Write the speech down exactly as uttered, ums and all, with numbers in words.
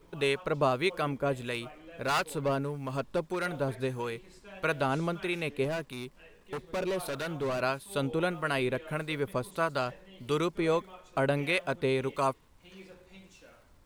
ਦੇ ਪ੍ਰਭਾਵੀ ਕੰਮਕਾਜ ਲਈ ਰਾਜ ਸਭਾ ਨੂੰ ਮਹੱਤਵਪੂਰਨ ਦੱਸਦੇ ਹੋਏ, ਪ੍ਰਧਾਨ ਮੰਤਰੀ ਨੇ ਕਿਹਾ ਕਿ ਉੱਪਰਲੇ ਸਦਨ ਦੁਆਰਾ ਸੰਤੁਲਨ ਬਣਾਈ ਰੱਖਣ ਦੀ ਵਿਵਸਥਾ ਦਾ ਦੁਰਉਪਯੋਗ ਅੜੰਗੇ ਅਤੇ ਰੁਕਾਵ